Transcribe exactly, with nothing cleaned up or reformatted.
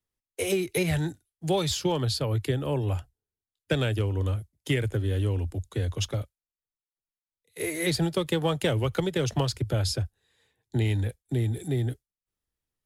ei, eihän voi Suomessa oikein olla tänä jouluna kiertäviä joulupukkeja, koska ei, ei se nyt oikein vaan käy. Vaikka miten jos maski päässä, niin, niin, niin